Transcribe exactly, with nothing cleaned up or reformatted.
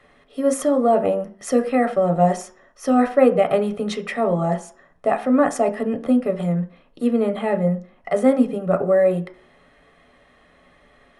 He was so loving, so careful of us, so afraid that anything should trouble us, that for months I couldn't think of him, even in heaven, as anything but worried.